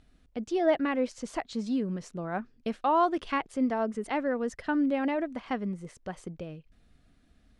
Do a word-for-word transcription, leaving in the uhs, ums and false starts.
A deal that matters to such as you, Miss Laura, if all the cats and dogs as ever was come down out of the heavens this blessed day.